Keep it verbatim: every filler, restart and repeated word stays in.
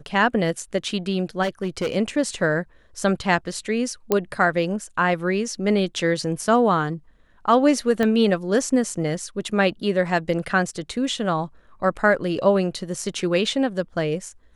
cabinets that she deemed likely to interest her, some tapestries, wood carvings, ivories, miniatures, and so on, always with a mien of listlessness which might either have been constitutional or partly owing to the situation of the place,